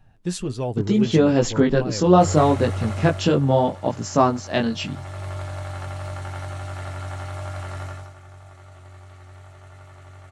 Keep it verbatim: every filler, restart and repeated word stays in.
This was all the, the team here has created a solar cell that can capture more of the sun's energy.